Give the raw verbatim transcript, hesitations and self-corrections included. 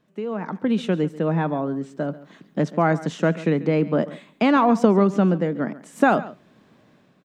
Still, I'm pretty sure they still have all of this stuff as far as the structure today. But and I also wrote some of their grants. So